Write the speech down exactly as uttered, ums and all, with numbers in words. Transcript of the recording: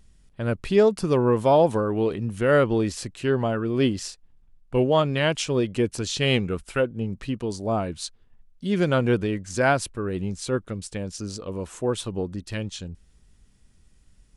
An appeal to the revolver will invariably secure my release, but one naturally gets ashamed of threatening people's lives, even under the exasperating circumstances of a forcible detention.